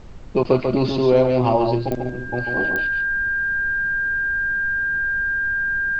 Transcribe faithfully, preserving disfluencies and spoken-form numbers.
Sofá do Sul é um house com, com fonte.